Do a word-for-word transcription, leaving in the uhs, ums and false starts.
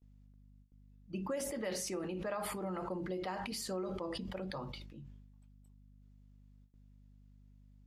Di queste versioni però furono completati solo pochi prototipi.